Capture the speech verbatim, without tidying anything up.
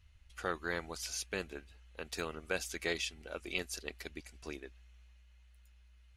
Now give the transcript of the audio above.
The program was suspended until an investigation of the incident could be completed.